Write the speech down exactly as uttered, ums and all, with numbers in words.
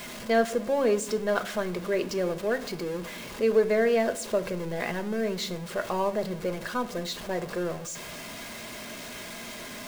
Now, if the boys did not find a great deal of work to do, they were very outspoken in their admiration for all that had been accomplished by the girls.